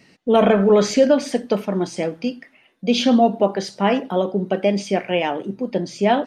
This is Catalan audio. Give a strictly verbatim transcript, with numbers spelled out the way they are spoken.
La regulació del sector farmacèutic deixa molt poc espai a la competència real i potencial